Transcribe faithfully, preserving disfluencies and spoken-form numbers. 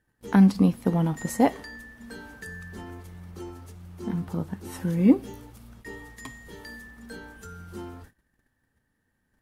underneath the one opposite and pull that through.